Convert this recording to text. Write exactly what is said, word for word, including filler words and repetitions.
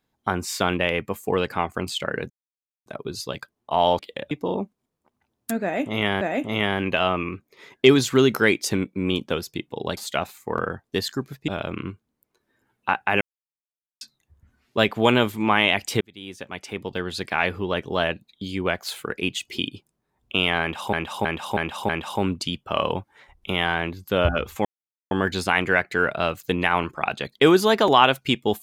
on Sunday before the conference started. That was like all people. Okay. And okay. and um, it was really great to meet those people. Like stuff for this group of people. Um, I, I don't like one of my activities at my table. There was a guy who like led U X for H P and home and home and home and home, and Home Depot and the former design director of the Noun project. It was like a lot of people